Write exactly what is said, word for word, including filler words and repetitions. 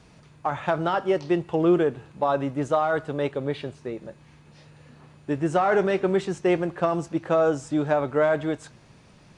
are, have not yet been polluted by the desire to make a mission statement. The desire to make a mission statement comes because you have a graduate